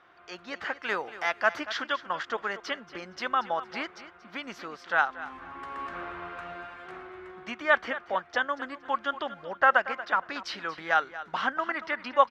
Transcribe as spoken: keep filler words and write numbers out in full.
এগিয়ে থাকলেও একাধিক সুযোগ নষ্ট করেছেন বেনজেমা, মদ্রিচ, ভিনিসিয়াসরা। দ্বিতীয়ার্ধের পঞ্চান্ন মিনিট পর্যন্ত মোটা দাগে চাপেই ছিল রিয়াল। বাহান্ন মিনিটে ডিবক